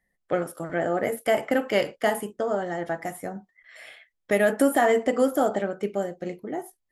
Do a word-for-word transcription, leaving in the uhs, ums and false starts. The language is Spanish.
por los corredores, ca- creo que casi toda la vacación. Pero tú sabes, ¿te gusta otro tipo de películas?